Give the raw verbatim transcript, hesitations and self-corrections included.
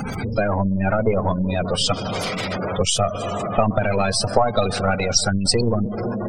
hommia, radiohommia tuossa tuossa tamperelaisessa paikallisradiossa, niin silloin